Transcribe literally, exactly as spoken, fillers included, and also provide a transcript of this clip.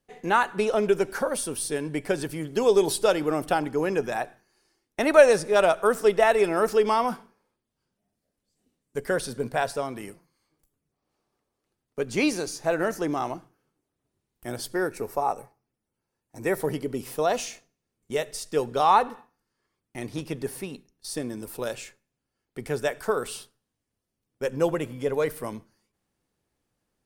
not be under the curse of sin, because if you do a little study, we don't have time to go into that. Anybody that's got an earthly daddy and an earthly mama, the curse has been passed on to you. But Jesus had an earthly mama and a spiritual father. And therefore he could be flesh, yet still God, and he could defeat sin in the flesh. Because that curse that nobody can get away from